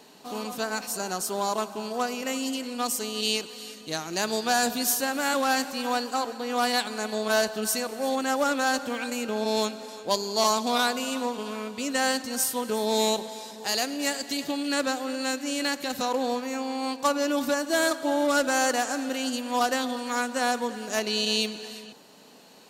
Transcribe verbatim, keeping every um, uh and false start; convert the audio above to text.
فأحسن صوركم وإليه المصير يعلم ما في السماوات والأرض ويعلم ما تسرون وما تعلنون والله عليم بذات الصدور ألم يأتكم نبأ الذين كفروا من قبل فذاقوا وبال أمرهم ولهم عذاب أليم